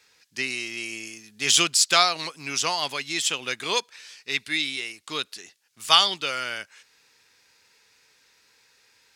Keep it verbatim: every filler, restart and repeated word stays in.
des, des auditeurs nous ont envoyé sur le groupe. Et puis, écoute, vendre un...